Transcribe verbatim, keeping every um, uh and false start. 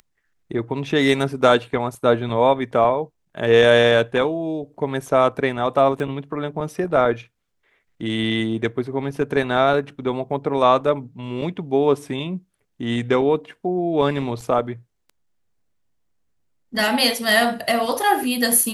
Eu, quando cheguei na cidade, que é uma cidade nova e tal, é, até eu começar a treinar, eu tava tendo muito problema com ansiedade. E depois que eu comecei a treinar, tipo, deu uma controlada muito boa, assim, e deu outro, tipo, ânimo, sabe? Dá mesmo, é, é outra vida, assim.